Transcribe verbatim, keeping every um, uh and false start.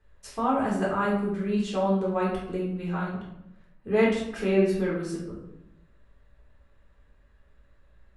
as far as the eye could reach on the white plain behind. Red trails were visible.